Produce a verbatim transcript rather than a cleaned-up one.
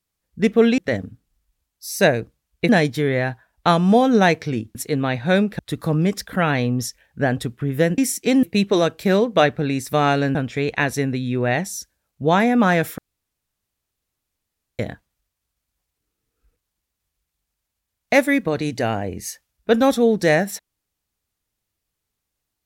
They pollute them. So, in Nigeria are more likely in my home country to commit crimes than to prevent these. In people are killed by police violence country as in the U S. Why am I afraid? Yeah. Everybody dies, but not all deaths